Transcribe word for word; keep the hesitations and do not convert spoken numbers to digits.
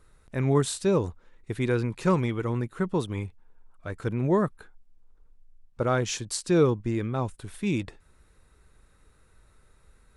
And worse still, if he doesn't kill me but only cripples me, I couldn't work. But I should still be a mouth to feed.